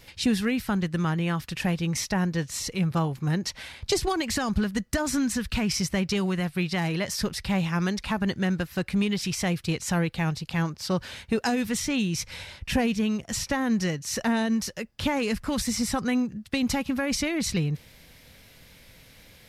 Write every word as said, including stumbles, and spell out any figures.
She was refunded the money after Trading Standards involvement. Just one example of the dozens of cases they deal with every day. Let's talk to Kay Hammond, Cabinet Member for Community Safety at Surrey County Council, who oversees Trading Standards. And uh, Kay, of course, this is something being taken very seriously.